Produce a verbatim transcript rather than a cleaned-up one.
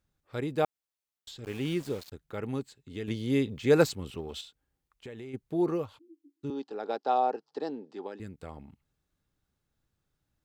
ہری داس ریلیز ٲسٕکھ کٔرمٕژ ییٚلہِ یہِ جیلس منٛز اوس، چلییہِ پوٗرٕ ہفتہٕ سۭتۍ لگاتار ترٛٮ۪ن دیوالین تام۔